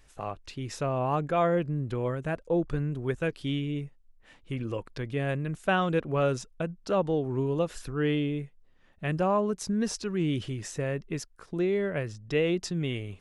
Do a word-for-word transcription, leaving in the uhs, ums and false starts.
Thought he saw a garden door that opened with a key. He looked again and found it was a double rule of three. And all its mystery, he said, is clear as day to me.